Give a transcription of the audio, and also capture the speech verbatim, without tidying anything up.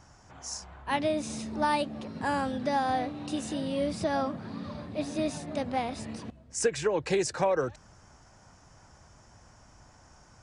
I just like um, the T C U, so it's just the best. Six-year-old Case Carter